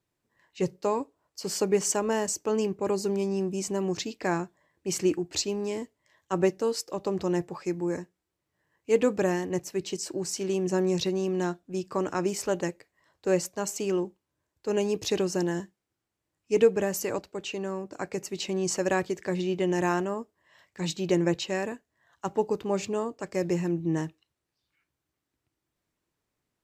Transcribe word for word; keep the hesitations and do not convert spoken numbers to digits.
Že to, co sobě samé s plným porozuměním významu říká, myslí upřímně a bytost o tomto nepochybuje. Je dobré necvičit s úsilím zaměřeným na výkon a výsledek, to jest na sílu. To není přirozené. Je dobré si odpočinout a ke cvičení se vrátit každý den ráno, každý den večer a pokud možno také během dne.